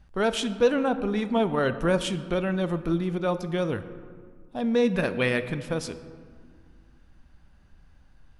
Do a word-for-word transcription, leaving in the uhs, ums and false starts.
Perhaps you'd better not believe my word. Perhaps you'd better never believe it altogether. I'm made that way, I confess it.